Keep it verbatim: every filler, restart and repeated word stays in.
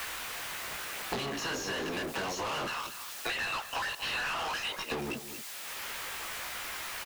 Nettazal ma dda ẓraneɣ, mi ara neqqel kra ur t-id-newwi.